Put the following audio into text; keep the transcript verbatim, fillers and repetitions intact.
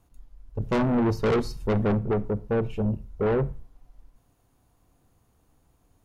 The primary source for the group of Fortune four